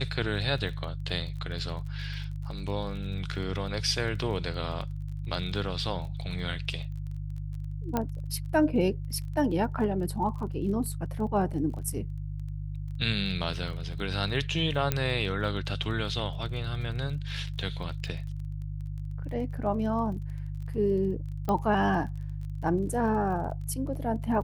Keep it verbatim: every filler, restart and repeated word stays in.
체크를 해야 될 것 같아. 그래서 한번 그런 엑셀도 내가 만들어서 공유할게. 맞아. 식당 계획, 식당 예약하려면 정확하게 인원수가 들어가야 되는 거지. 음, 맞아요, 맞아요. 그래서 한 일주일 안에 연락을 다 돌려서 확인하면은 될 것 같아. 그래, 그러면 그 너가 남자 친구들한테 하고